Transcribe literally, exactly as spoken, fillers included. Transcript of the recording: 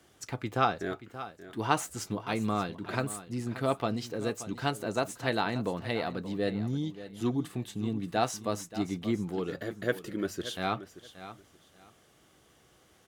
Das Kapital. Ja. Du hast es nur einmal. Du kannst diesen Körper nicht ersetzen. Du kannst Ersatzteile einbauen, hey, aber die werden nie so gut funktionieren wie das, was dir gegeben wurde. Heftige Message. Ja.